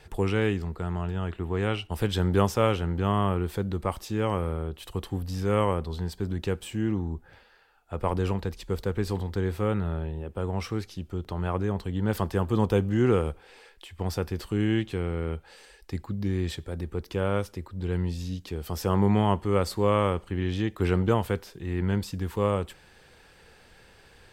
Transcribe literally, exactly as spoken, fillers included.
Les projets, ils ont quand même un lien avec le voyage. En fait, j'aime bien ça, j'aime bien le fait de partir. Euh, tu te retrouves dix heures dans une espèce de capsule où, à part des gens peut-être qui peuvent t'appeler sur ton téléphone, il euh, n'y a pas grand-chose qui peut t'emmerder, entre guillemets. Enfin, t'es un peu dans ta bulle, euh, tu penses à tes trucs, euh, t'écoutes des, je sais pas, des podcasts, t'écoutes de la musique. Enfin, c'est un moment un peu à soi, privilégié, que j'aime bien, en fait. Et même si des fois... Tu...